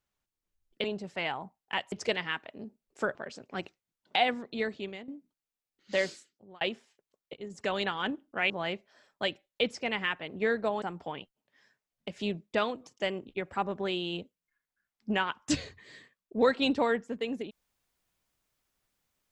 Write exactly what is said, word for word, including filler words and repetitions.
going to fail. At, it's going to happen for a person. Like every, you're human. There's life is going on, right? Life, like it's going to happen. You're going at some point. If you don't, then you're probably not working towards the things that you